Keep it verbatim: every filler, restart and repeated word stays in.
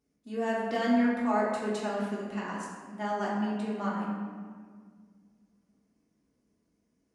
You have done your part to atone for the past. Now let me do mine.